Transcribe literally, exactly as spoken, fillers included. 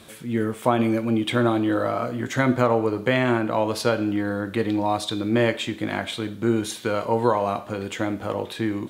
You're finding that when you turn on your uh, your trem pedal with a band, all of a sudden you're getting lost in the mix. You can actually boost the overall output of the trem pedal to